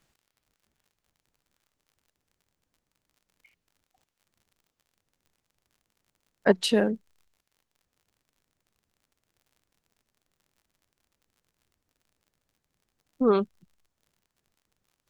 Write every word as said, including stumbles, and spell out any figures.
अच्छा। हम्म।